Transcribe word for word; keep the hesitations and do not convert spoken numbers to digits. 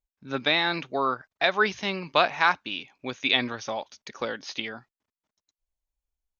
The band were "everything but happy" with the end result, declared Steer.